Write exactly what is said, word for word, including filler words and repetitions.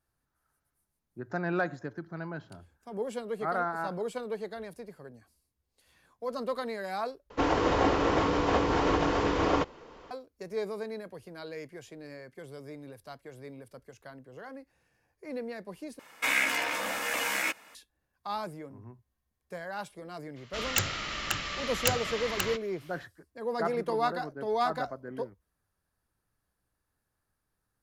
Γιατί ήταν ελάχιστοι αυτοί που ήταν μέσα. Θα μπορούσε να το είχε, Άρα... κάνει, θα μπορούσε να το είχε κάνει αυτή τη χρονιά. Όταν το έκανε η Real, γιατί εδώ δεν είναι εποχή να λέει ποιος, είναι, ποιος δεν δίνει λεφτά, ποιος δίνει λεφτά, ποιος κάνει, ποιος κάνει. Είναι μια εποχή άδειων, mm-hmm. τεράστιων άδειων γηπέδων. Ούτως ή άλλως εγώ, Βαγγέλη, Εντάξει, εγώ, Βαγγέλη το Άκα, το Άκα, το,